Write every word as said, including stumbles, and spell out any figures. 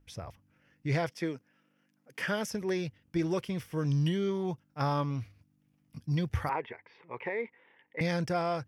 yourself. You have to constantly be looking for new, um, new projects. Okay. And, uh,